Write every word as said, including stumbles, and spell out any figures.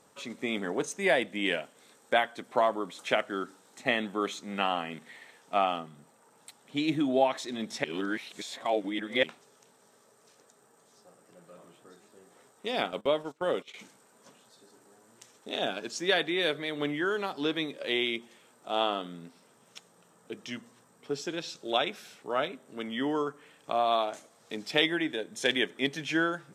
theme here. What's the idea? Back to Proverbs chapter ten, verse nine. Um, he who walks in integrity is called weeder. Yeah, above reproach. Yeah, it's the idea of, man, when you're not living a um, a duplicitous life, right? When your uh, integrity, the this idea of integer,